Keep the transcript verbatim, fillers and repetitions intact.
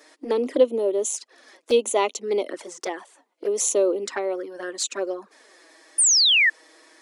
None could have noticed the exact minute of his death. It was so entirely without a struggle.